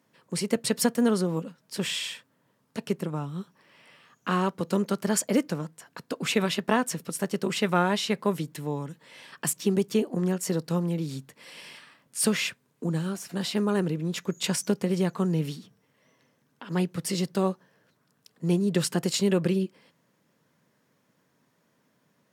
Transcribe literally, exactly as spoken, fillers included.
musíte přepsat ten rozhovor, což taky trvá. A potom to teda editovat. A to už je vaše práce. V podstatě to už je váš jako výtvor. A s tím by ti umělci do toho měli jít. Což u nás v našem malém rybníčku často ty lidi jako neví. A mají pocit, že to není dostatečně dobrý.